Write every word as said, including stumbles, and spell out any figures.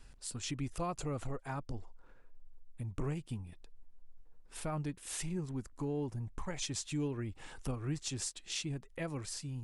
So she bethought her of her apple, and breaking it, found it filled with gold and precious jewelry, the richest she had ever seen.